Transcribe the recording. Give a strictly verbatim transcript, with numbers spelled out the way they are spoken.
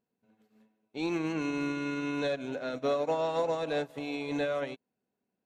إن الأبرار لفي نعيم